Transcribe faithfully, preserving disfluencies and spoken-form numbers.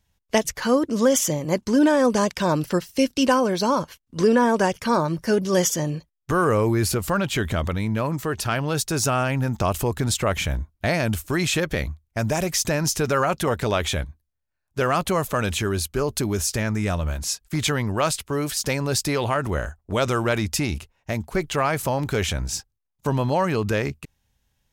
That's code LISTEN at Blue Nile dot com for fifty dollars off. Blue Nile dot com, code LISTEN. Burrow is a furniture company known for timeless design and thoughtful construction, and free shipping, and that extends to their outdoor collection. Their outdoor furniture is built to withstand the elements, featuring rust-proof stainless steel hardware, weather-ready teak, and quick-dry foam cushions. For Memorial Day...